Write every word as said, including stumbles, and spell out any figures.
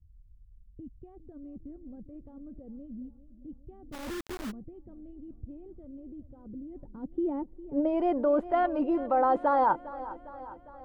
इक्कै समें च मते कम्म करने गी, इक्कै बारी च मते कम्में गी फेल करने दी काबलियत आखियै मेरे दोस्तै मिगी बड़ा स्हाया।